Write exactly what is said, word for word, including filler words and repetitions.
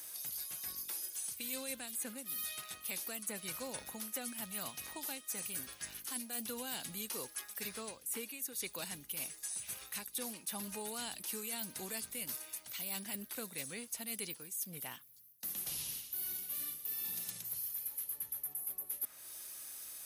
브이오에이 방송은 객관적이고 공정하며 포괄적인 한반도와 미국 그리고 세계 소식과 함께 각종 정보와 교양, 오락 등 다양한 프로그램을 전해드리고 있습니다.